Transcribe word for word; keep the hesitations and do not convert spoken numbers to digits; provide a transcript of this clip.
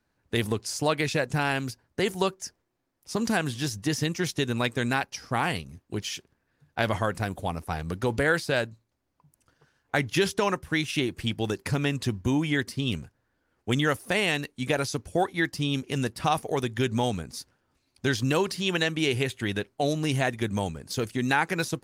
They've looked sluggish at times. They've looked sometimes just disinterested and like they're not trying, which I have a hard time quantifying. But Gobert said, I just don't appreciate people that come in to boo your team. When you're a fan, you got to support your team in the tough or the good moments. There's no team in N B A history that only had good moments. So if you're not going to support